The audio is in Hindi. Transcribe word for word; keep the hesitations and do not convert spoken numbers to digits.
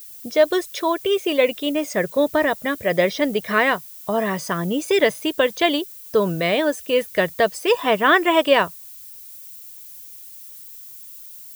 जब उस छोटी सी लड़की ने सड़कों पर अपना प्रदर्शन दिखाया और आसानी से रस्सी पर चली तो मैं उसके इस करतब से हैरान रह गया।